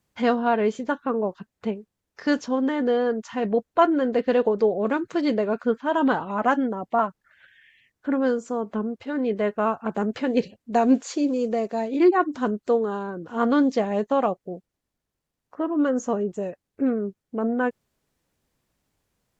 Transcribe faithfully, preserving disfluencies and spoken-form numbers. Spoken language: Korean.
대화를 시작한 것 같아. 그 전에는 잘 못 봤는데, 그리고도 어렴풋이 내가 그 사람을 알았나 봐. 그러면서 남편이 내가, 아, 남편이, 남친이 내가 일 년 반 동안 안 온 지 알더라고. 그러면서 이제, 음, 만나,